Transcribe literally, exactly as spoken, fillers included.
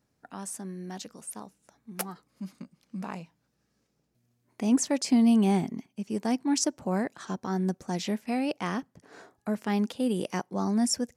awesome, magical self. Mwah. Bye. Thanks for tuning in. If you'd like more support, hop on the Pleasure Fairy app or find Katie at wellness with